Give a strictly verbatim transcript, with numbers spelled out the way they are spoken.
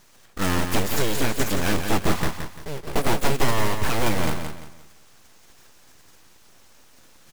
呃，检视一下自己哪里做不好。如果真的太累了，